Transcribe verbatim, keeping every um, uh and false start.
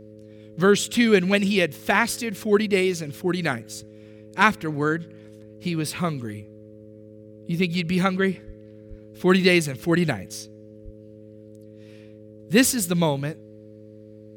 Verse two, and when he had fasted forty days and forty nights, afterward he was hungry. You think you'd be hungry? forty days and forty nights. This is the moment